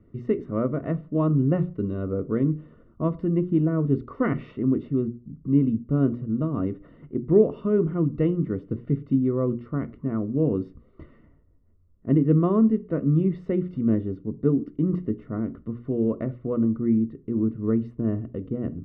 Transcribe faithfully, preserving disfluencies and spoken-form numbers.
six, however, F one left the Nürburgring after Niki Lauda's crash, in which he was nearly burnt alive. It brought home how dangerous the fifty-year-old track now was, and it demanded that new safety measures were built into the track before F one agreed it would race there again.